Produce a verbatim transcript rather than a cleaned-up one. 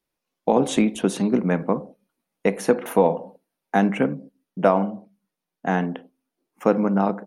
All seats were single-member, except for Antrim, Down and Fermanagh